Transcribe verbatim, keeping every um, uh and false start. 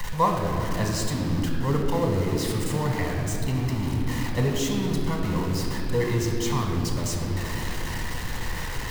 Margot, as a student, wrote a polonaise for four hands in D, and in Schumann's Papillons there is a charming specimen.